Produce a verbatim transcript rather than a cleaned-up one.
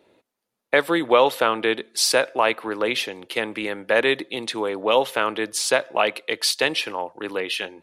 Every well-founded set-like relation can be embedded into a well-founded set-like extensional relation.